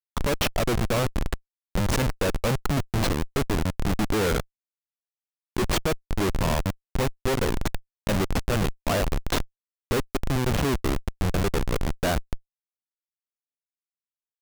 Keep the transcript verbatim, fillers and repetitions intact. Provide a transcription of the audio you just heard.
clutch out of the darkness and sent that uncouth missile hurtling through the air. It struck the bomb, close their legs, and with stunning violence, right between the shoulders in the middle of the back.